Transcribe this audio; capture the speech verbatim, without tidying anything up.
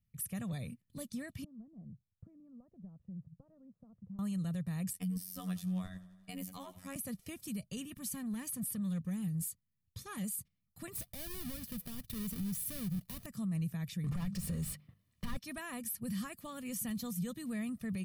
getaway, like European linen, premium luggage options, buttery soft Italian leather bags, and so much more. And it's all priced at fifty to eighty percent less than similar brands. Plus, Quince only works with factories that use safe and ethical manufacturing practices. Pack your bags with high-quality essentials you'll be wearing for vacation.